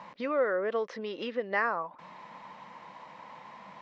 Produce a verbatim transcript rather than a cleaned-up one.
You are a riddle to me even now.